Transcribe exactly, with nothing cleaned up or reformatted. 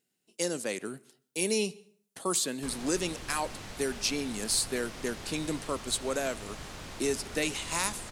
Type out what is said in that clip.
innovator, any person who's living out their genius, their, their kingdom purpose, whatever, is they have